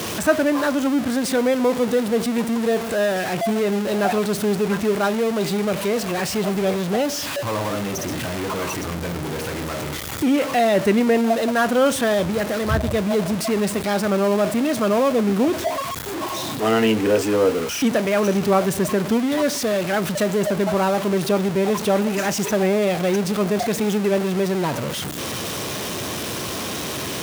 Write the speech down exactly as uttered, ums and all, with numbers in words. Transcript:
Està també nosaltres avui presencialment molt contents Magí de tindre't eh, aquí en, en nosaltres els estudis de vint i u Ràdio. Magí Marquès, gràcies un divendres més. Hola, bona nit, jo també estic content de poder estar aquí amb nosaltres. I eh, tenim en, en nosaltres, eh, via telemàtica, via egipci, en este cas, a Manolo Martínez. Manolo, benvingut. Bona nit, gràcies a vosaltres. I també hi ha un habitual d'aquestes tertúlies, eh, gran fitxatge d'esta temporada com és Jordi Pérez. Jordi, gràcies també, agraïts i contents que estiguis un divendres més en nosaltres.